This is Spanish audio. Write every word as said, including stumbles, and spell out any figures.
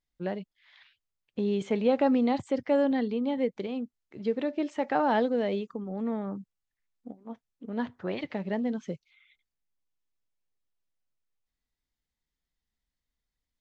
Y salía a caminar cerca de unas líneas de tren. Yo creo que él sacaba algo de ahí, como uno, unos- unas tuercas grandes, no sé.